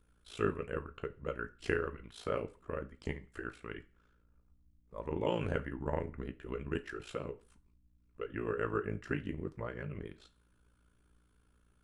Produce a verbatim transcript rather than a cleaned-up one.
servant ever took better care of himself," cried the king fiercely. "Not alone have you wronged me to enrich yourself, but you are ever intriguing with my enemies."